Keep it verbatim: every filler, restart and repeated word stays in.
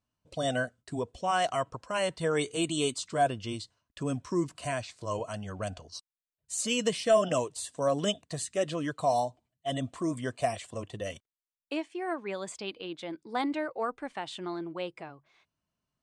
planner to apply our proprietary eighty-eight strategies to improve cash flow on your rentals. See the show notes for a link to schedule your call and improve your cash flow today. If you're a real estate agent, lender, or professional in Waco,